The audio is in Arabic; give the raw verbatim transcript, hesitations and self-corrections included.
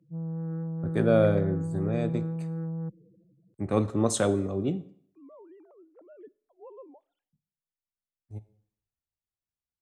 فكده الزمالك. أنت قُلت المصري أو المقاولين؟